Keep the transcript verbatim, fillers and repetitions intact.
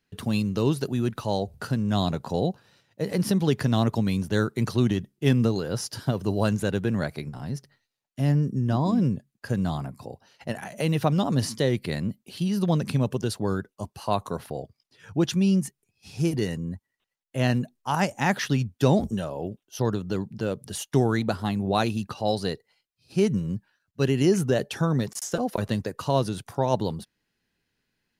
between those that we would call canonical, and simply canonical means they're included in the list of the ones that have been recognized, and non-canonical. And, and if I'm not mistaken, he's the one that came up with this word apocryphal, which means hidden. And I actually don't know sort of the, the, the story behind why he calls it hidden, but it is that term itself, I think, that causes problems.